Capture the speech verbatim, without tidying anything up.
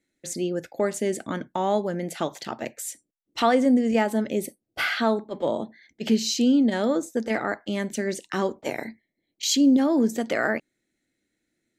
University with courses on all women's health topics. Polly's enthusiasm is palpable because she knows that there are answers out there. She knows that there are